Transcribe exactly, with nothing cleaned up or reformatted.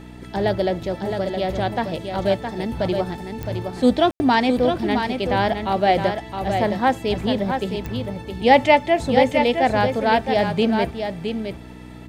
अलग अलग जगहों पर किया जाता है अवैध खनन परिवहन। सूत्रों की माने तो खनन ठेकेदार अवैध असलहा से भी रहते हैं। यह ट्रैक्टर सुबह से लेकर रातों रात या दिन में दिन में